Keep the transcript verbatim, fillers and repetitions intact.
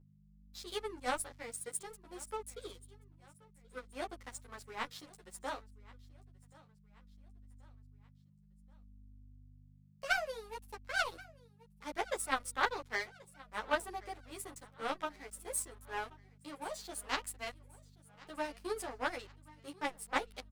She even yells at her assistants when they spill tea. Reveal the customer's reaction to the spill. Daddy, it's a pie! I bet the sound startled her. That wasn't a good reason to throw up on her assistants, though. It was just an accident. The raccoons are worried. They find Spike and